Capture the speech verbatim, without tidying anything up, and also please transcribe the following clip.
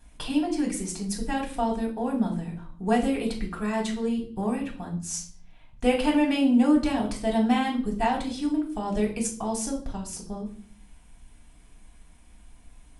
came into existence without father or mother, whether it be gradually or at once, there can remain no doubt that a man without a human father is also possible.